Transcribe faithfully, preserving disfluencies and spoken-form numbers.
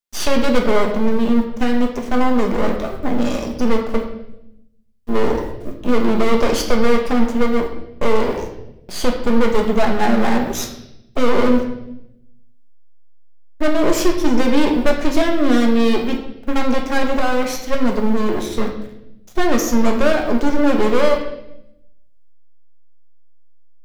şeyde de gördüm, hani internette falan da gördüm. Hani dil okulu yoluyla ya da işte work and travel e, şeklinde de gidenler varmış. E, hani o şekilde bir bakacağım yani, bir tam detaylı da araştıramadım doğrusu. Sonrasında da duruma göre